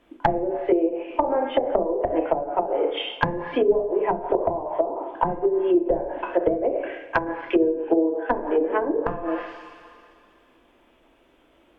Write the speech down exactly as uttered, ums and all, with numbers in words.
I would say, come and check out Technical College and see what we have to offer. I believe that academics and skills go hand in hand. And